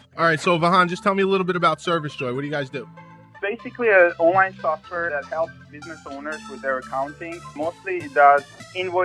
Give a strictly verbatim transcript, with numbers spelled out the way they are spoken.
All right, so Vahan, just tell me a little bit about Service Joy. What do you guys do? Basically an online software that helps business owners with their accounting. Mostly it does invoice